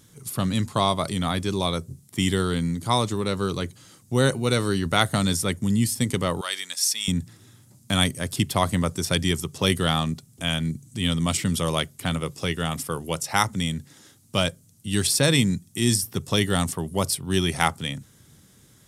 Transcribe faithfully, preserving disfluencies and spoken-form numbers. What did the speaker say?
from improv, you know, I did a lot of theater in college or whatever, like where whatever your background is, like when you think about writing a scene, and I, I keep talking about this idea of the playground, and, you know, the mushrooms are like kind of a playground for what's happening, but your setting is the playground for what's really happening.